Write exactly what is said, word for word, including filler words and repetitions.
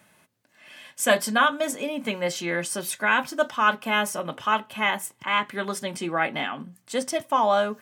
So to not miss anything this year, subscribe to the podcast on the podcast app you're listening to right now. Just hit follow